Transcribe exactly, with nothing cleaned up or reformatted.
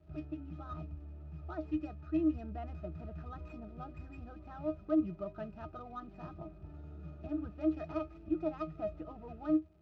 everything you buy. Plus, you get premium benefits at a collection of luxury hotels when you book on Capital One Travel. And with Venture X, you get access to over one